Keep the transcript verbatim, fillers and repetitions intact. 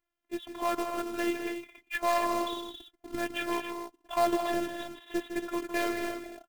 is part of the Lake Charles Metropolitan Statistical Area.